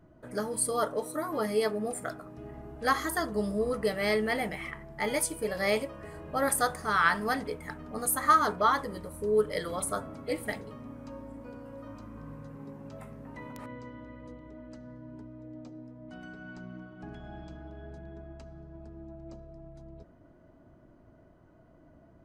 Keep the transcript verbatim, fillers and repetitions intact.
له صور أخرى وهي بمفردها. لاحظ الجمهور جمال ملامحها التي في الغالب ورثتها عن والدتها، ونصحها البعض بدخول الوسط الفني.